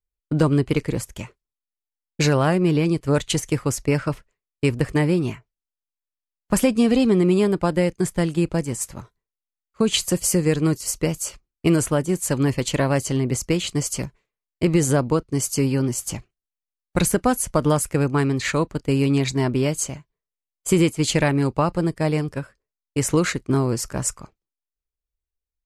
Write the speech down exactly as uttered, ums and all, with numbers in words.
Дом на перекрестке. Желаю Милене творческих успехов и вдохновения. В последнее время на меня нападает ностальгия по детству. Хочется все вернуть вспять и насладиться вновь очаровательной беспечностью и беззаботностью юности. Просыпаться под ласковый мамин шепот и ее нежные объятия, сидеть вечерами у папы на коленках и слушать новую сказку.